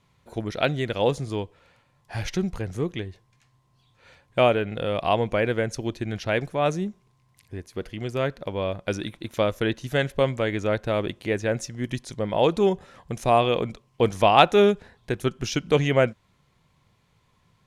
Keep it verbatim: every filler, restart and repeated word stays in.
komisch an, gehen raus und so, ja stimmt, brennt wirklich. Ja, dann äh, Arme und Beine werden zu rotierenden Scheiben quasi. Jetzt übertrieben gesagt, aber also ich, ich war völlig tiefenentspannt, weil ich gesagt habe, ich gehe jetzt ganz gemütlich zu meinem Auto und fahre und, und warte, das wird bestimmt noch jemand